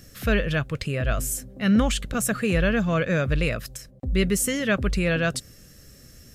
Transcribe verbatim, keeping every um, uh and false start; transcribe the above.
för rapporteras. En norsk passagerare har överlevt. B B C rapporterar att